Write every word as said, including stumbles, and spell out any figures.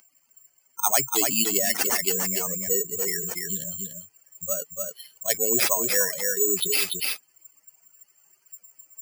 I like the I like easy access to getting out of the pit if you're, you know, you know. But, but, like, when we saw Eric, Eric, it was just, it was just,